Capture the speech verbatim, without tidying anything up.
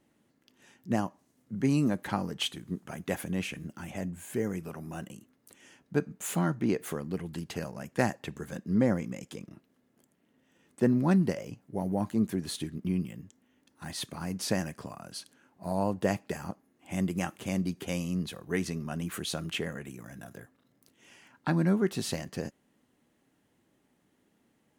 Now, being a college student, by definition, I had very little money, but far be it for a little detail like that to prevent merrymaking. Then one day, while walking through the student union, I spied Santa Claus, all decked out, handing out candy canes or raising money for some charity or another. I went over to Santa